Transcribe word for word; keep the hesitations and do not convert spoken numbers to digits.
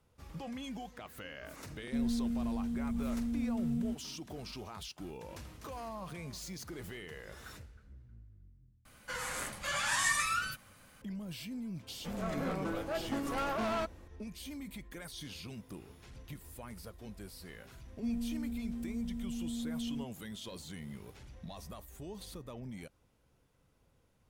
Domingo Café, bênção para largada e almoço com churrasco. Correm se inscrever. Imagine um time colaborativo, um time que cresce junto, que faz acontecer. Um time que entende que o sucesso não vem sozinho, mas na força da união.